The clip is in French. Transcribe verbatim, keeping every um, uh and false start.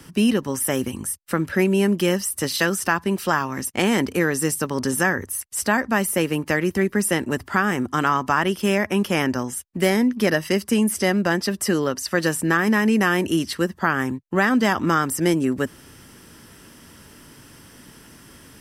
Beatable savings, from premium gifts to show-stopping flowers and irresistible desserts. Start by saving thirty-three percent with Prime on all body care and candles. Then get a fifteen-stem bunch of tulips for just nine ninety-nine each with Prime. Round out Mom's menu with